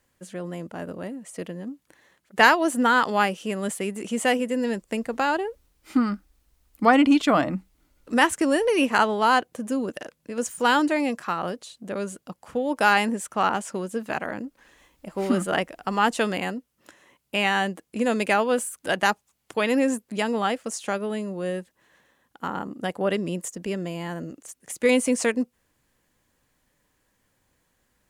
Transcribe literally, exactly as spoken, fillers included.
his real name, by the way, a pseudonym. That was not why he enlisted. He, he said he didn't even think about it. Hmm. Why did he join? Masculinity had a lot to do with it. He was floundering in college. There was a cool guy in his class who was a veteran, who was like a macho man. And, you know, Miguel was, at that point in his young life, was struggling with, um, like, what it means to be a man and experiencing certain